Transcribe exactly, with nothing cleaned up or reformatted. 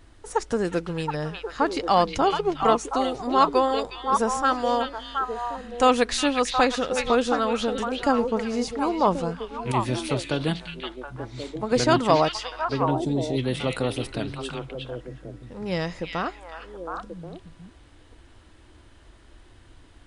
Co wtedy do gminy? Chodzi o to, że po prostu mogą za samo to, że krzywo spojrzą, spojrzą na urzędnika, wypowiedzieć mi umowę. I wiesz co wtedy? Mogę się odwołać. Będą ci musieli dać lokal zastępczy. Nie, chyba.